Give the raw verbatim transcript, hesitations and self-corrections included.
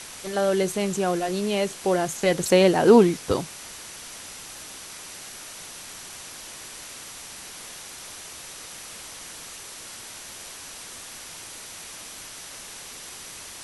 en la adolescencia o la niñez por hacerse el adulto.